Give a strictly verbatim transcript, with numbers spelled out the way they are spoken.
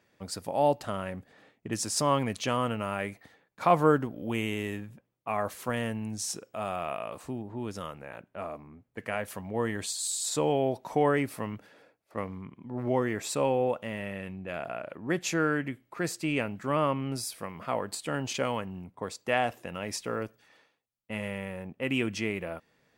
songs of all time. It is a song that John and I covered with our friends, uh, who who was on that? Um, the guy from Warrior Soul, Corey from from Warrior Soul, and uh, Richard Christie on drums from Howard Stern Show, and of course Death and Iced Earth, and Eddie Ojeda.